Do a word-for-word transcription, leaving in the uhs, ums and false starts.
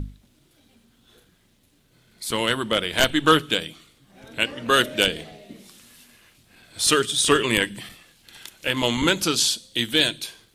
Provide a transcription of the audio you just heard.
So everybody, happy birthday. Happy birthday. Certainly a, a momentous event